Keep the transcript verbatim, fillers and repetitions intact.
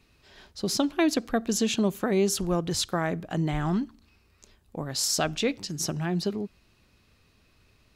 So sometimes a prepositional phrase will describe a noun or a subject, and sometimes it'll